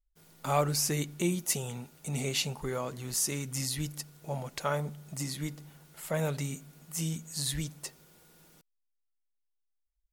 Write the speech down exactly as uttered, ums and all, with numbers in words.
how to say eighteen in Haitian Creole. You say dix-huit one more time, dix-huit. Finally, dix-huit.